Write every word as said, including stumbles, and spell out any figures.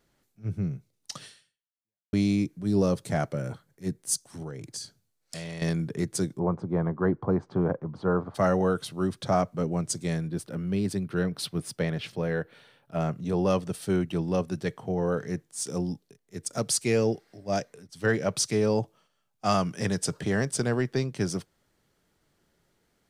Mm-hmm. We we love Kappa. It's great. And it's, a, once again, a great place to observe the fireworks, rooftop, but once again, just amazing drinks with Spanish flair. Um, you'll love the food. You'll love the decor. It's a, it's upscale. It's very upscale um, in its appearance and everything because of